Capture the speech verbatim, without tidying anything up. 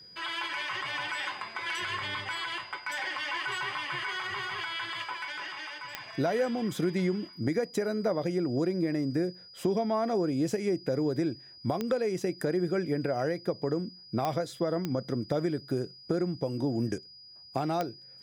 லயமும் ஸ்ருதியும் மிகச்சிறந்த வகையில் ஒருங்கிணைந்து சுகமான ஒரு இசையை தருவதில் மங்கள இசை கருவிகள் என்று அழைக்கப்படும் நாகஸ்வரம் மற்றும் தவிலுக்கு பெரும் பங்கு உண்டு. ஆனால்